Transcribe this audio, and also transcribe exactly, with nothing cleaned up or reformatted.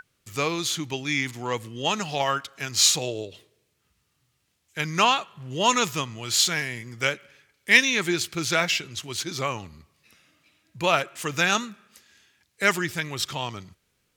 those who believed were of one heart and soul. And not one of them was saying that any of his possessions was his own. But for them, everything was common.